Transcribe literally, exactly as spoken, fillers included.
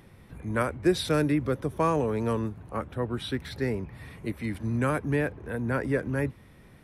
Not this Sunday, but the following on October sixteenth. If you've not met, uh, not yet made